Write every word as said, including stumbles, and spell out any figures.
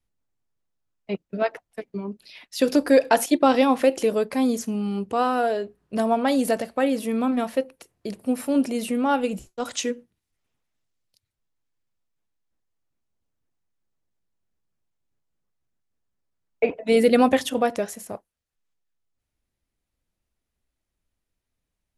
Exactement. Surtout que, à ce qui paraît, en fait, les requins, ils sont pas. Normalement, ils attaquent pas les humains, mais en fait, ils confondent les humains avec des tortues. Et des éléments perturbateurs, c'est ça.